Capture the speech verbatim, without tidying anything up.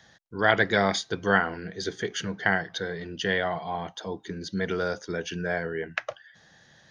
Radagast the Brown is a fictional character in J R R Tolkien's Middle-earth legendarium.